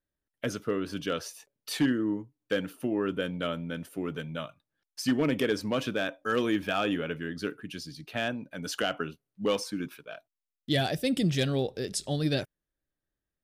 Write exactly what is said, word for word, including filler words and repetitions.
as opposed to just two, then four, then none, then four, then none. So you want to get as much of that early value out of your exert creatures as you can, and the Scrapper is well suited for that. Yeah, I think in general, it's only that